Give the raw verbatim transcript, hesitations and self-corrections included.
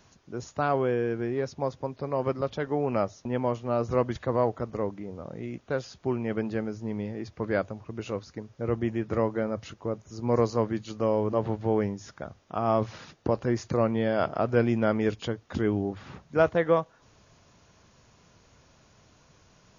stały, jest most pontonowy, dlaczego u nas nie można zrobić kawałka drogi? No i też wspólnie będziemy z nimi i z powiatem hrubieszowskim robili drogę na przykład z Morozowicz do Nowowołyńska, a w, po tej stronie Adelina Mirczek-Kryłów. Dlatego